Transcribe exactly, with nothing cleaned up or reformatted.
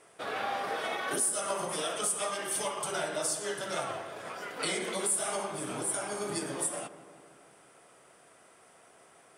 We stand up for me. I'm just having fun tonight. I swear to God. Hey, we stand up for me. We stand up for me. We stand.